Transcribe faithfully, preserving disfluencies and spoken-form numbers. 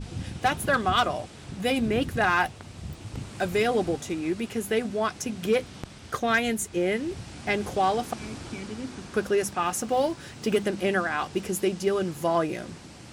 That's their model. They make that available to you because they want to get clients in and qualify candidates as quickly as possible to get them in or out because they deal in volume.